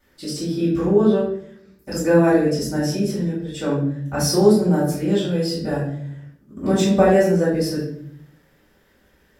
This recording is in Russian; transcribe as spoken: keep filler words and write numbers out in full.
стихи и прозу, разговаривайте с носителями, причем осознанно, отслеживая себя. Очень полезно записывать